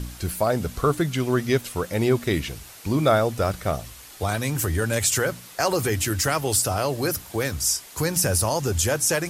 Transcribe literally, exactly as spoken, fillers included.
To find the perfect jewelry gift for any occasion, Blue Nile dot com. Planning for your next trip? Elevate your travel style with Quince. Quince has all the jet-setting